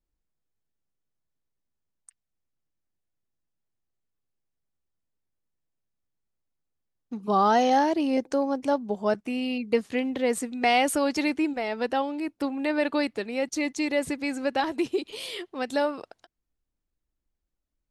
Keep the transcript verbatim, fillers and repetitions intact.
वाह यार, ये तो मतलब बहुत ही डिफरेंट रेसिपी। मैं सोच रही थी मैं बताऊंगी, तुमने मेरे को इतनी अच्छी अच्छी रेसिपीज बता दी। मतलब